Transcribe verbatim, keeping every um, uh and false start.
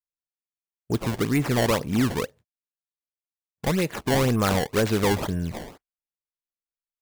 which is the reason I don't use it. Let me explain my reservations